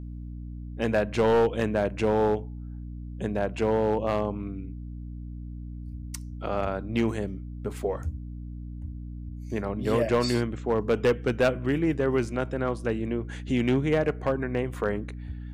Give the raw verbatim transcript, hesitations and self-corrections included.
and that Joel and that Joel and that Joel um uh knew him before. You know, yes. Joel knew him before, but that but that really there was nothing else that you knew. He knew he had a partner named Frank.